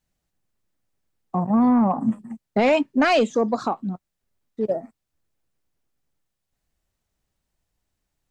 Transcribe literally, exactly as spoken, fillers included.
哦，哎，那也说不好呢。是，